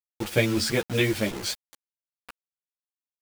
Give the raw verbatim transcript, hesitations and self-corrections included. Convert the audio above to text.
things to get new things.